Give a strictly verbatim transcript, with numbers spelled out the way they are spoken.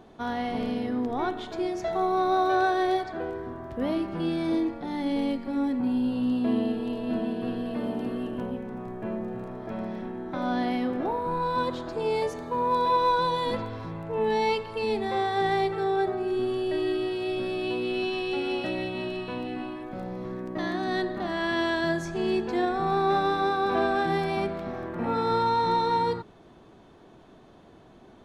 I watched his heart break in agony. I watched his heart break in agony. And as he died,